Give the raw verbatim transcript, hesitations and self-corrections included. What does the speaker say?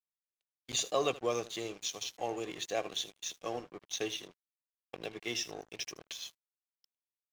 His elder brother James was already establishing his own reputation for navigational instruments.